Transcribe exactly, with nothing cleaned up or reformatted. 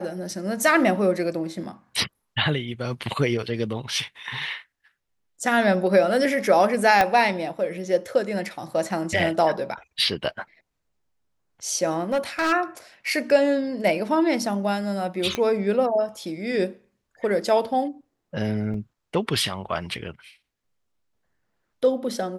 的那行，那家里面会有这个东西吗？家里一般不会有这个东西。家里面不会有，那就是主要是在外面或者是一些特定的场合才能见得哎，到，对吧？是的。行，那它是跟哪个方面相关的呢？比如说娱乐、体育或者交通嗯，都不相关这个。